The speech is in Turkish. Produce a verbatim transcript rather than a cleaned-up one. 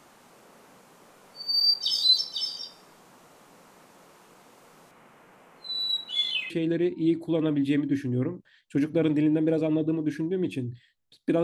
Şeyleri iyi kullanabileceğimi düşünüyorum. Çocukların dilinden biraz anladığımı düşündüğüm için biraz